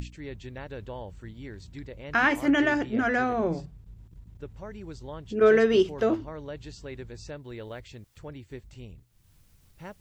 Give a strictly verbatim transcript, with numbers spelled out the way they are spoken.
Extrema Janata Dal for years due to anti-R J D ah, ese no lo, no lo, the party was launched no lo he visto. Before Bihar Legislative Assembly election twenty fifteen.